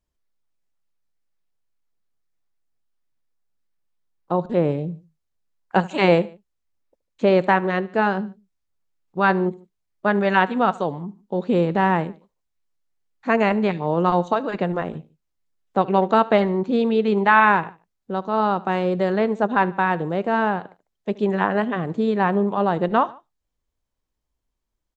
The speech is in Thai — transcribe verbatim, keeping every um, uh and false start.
โอเคโอเคโอเคตามนั้นก็วันวันเวลาที่เหมาะสมโอเคได้ถ้างั้นเดี๋ยวเราค่อยคุยกันใหม่ตกลงก็เป็นที่มิรินดาแล้วก็ไปเดินเล่นสะพานปลาหรือไม่ก็ไปกินร้านอาหารที่ร้านนุ่นอร่อยกันเนาะ